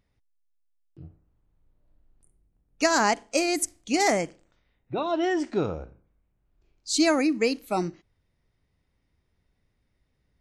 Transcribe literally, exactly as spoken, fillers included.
God is good. God is good. Shall we read from